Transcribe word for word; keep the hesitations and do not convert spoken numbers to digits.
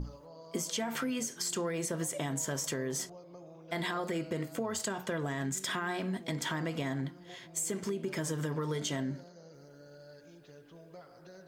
is Jeffrey's stories of his ancestors and how they've been forced off their lands time and time again simply because of their religion.